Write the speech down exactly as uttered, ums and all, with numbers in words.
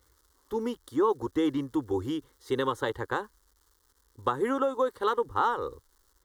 তুমি কিয় গোটেই দিনটো বহি চিনেমা চাই থাকা? বাহিৰলৈ গৈ খেলাটো ভাল!